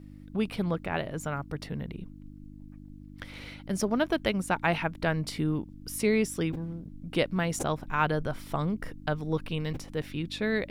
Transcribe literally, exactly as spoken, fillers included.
we can look at it as an opportunity. And so one of the things that I have done to seriously get myself out of the funk of looking into the future